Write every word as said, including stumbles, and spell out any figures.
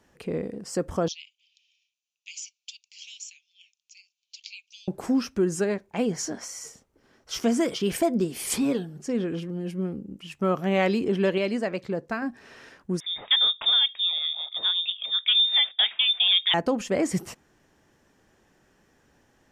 que ce projet. Ben, c'est tout grâce à moi. Tous les bons coups, je peux le dire. Hey, ça, c'est... je faisais, j'ai fait des films. Tu sais, je, je, je, me, je me réalise, je le réalise avec le temps. Où... À taupe, je fais, hey, c'est.